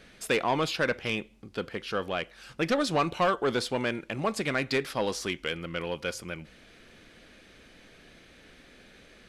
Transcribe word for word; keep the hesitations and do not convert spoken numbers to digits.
So they almost try to paint the picture of like, like there was one part where this woman, and once again, I did fall asleep in the middle of this and then